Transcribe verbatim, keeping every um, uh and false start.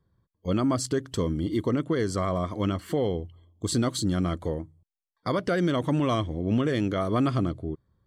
Ona mastectomy ikonekweza ona four kusina kusinyanako. Abatalimira kwa mulaho bumulenga banahana kuti